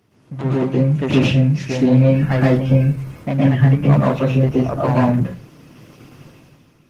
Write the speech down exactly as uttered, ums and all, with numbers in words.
Boating, fishing, swimming, hiking, and hunting opportunities abound.